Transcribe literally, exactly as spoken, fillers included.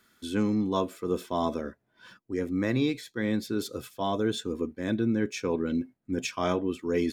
Zoom love for the father. We have many experiences of fathers who have abandoned their children and the child was raised